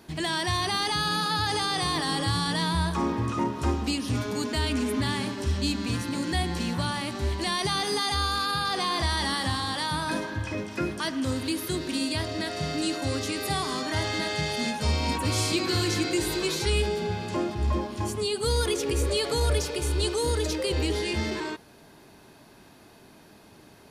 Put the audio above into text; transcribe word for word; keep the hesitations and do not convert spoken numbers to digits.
La la la la la la la la la. Бежит куда не знает и песню напевает. Ля ля ля ля ля ля ля ля ля. Одной в лесу приятно, не хочется обратно. Снежок щекочет и смешит. Снегурочка, Снегурочка, Снегурочка бежит.